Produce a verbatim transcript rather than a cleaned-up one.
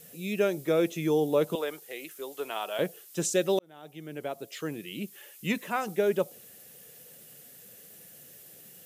You don't go to your local M P, Phil Donato, to settle an argument about the Trinity. You can't go to